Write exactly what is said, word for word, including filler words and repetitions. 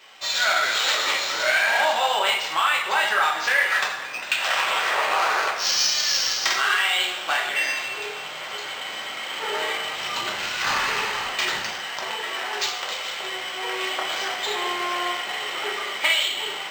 Oh, it's my pleasure, officer. My pleasure.